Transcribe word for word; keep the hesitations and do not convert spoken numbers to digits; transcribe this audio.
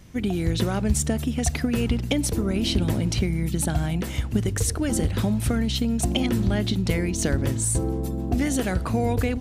Over the years, Robin Stuckey has created inspirational interior design with exquisite home furnishings and legendary service. Visit our Coral Gables